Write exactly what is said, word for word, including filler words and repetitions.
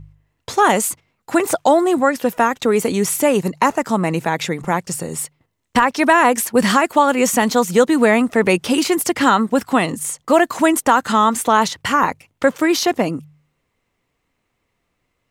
Plus, Quince only works with factories that use safe and ethical manufacturing practices. Pack your bags with high-quality essentials you'll be wearing for vacations to come with Quince. Go to quince.com slash pack for free shipping